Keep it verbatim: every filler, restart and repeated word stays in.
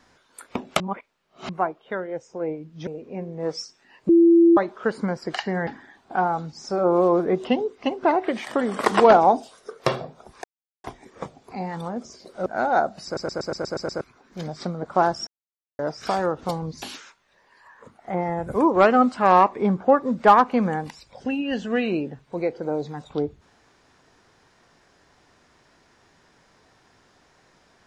vicariously in this white Christmas experience. Um, so it came, came packaged pretty well. And let's open up, so, so, so, so, so, so, you know, some of the classic uh, styrofoams. And, ooh, right on top, important documents. Please read. We'll get to those next week.